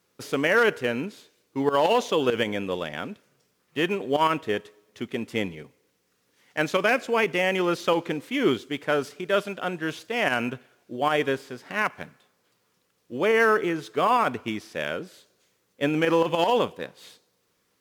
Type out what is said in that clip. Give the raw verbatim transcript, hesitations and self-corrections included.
The Samaritans, who were also living in the land, didn't want it to continue. And so that's why Daniel is so confused, because he doesn't understand why this has happened. Where is God, he says, in the middle of all of this?